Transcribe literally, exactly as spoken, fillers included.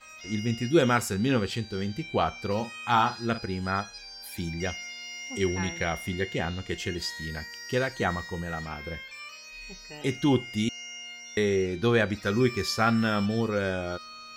Il ventidue marzo del millenovecentoventiquattro ha la prima figlia, okay. e unica figlia che hanno, che è Celestina, che la chiama come la madre. Okay. E tutti, e dove abita lui, che San Moore